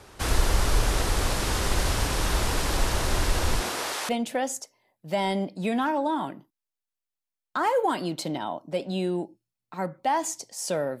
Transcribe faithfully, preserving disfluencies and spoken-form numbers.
interest, then you're not alone. I want you to know that you are best served